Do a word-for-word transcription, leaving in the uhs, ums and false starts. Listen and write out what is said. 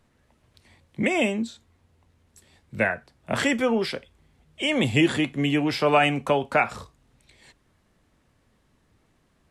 It means that Achi Perushay, Im Hichik mi Yerushalayim Kol Kach.